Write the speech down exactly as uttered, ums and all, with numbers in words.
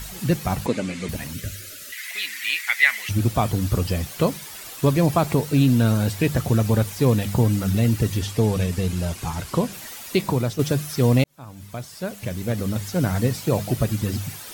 del parco d'Amello Brenta. Quindi abbiamo sviluppato un progetto, lo abbiamo fatto in stretta collaborazione con l'ente gestore del parco e con l'associazione ANFAS, che a livello nazionale si occupa di, des-